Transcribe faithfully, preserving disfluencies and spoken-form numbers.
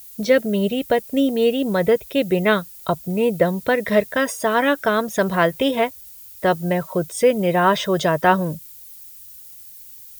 जब मेरी पत्नी मेरी मदद के बिना अपने दम पर घर का सारा काम संभालती है, तब मैं खुद से निराश हो जाता हूँ।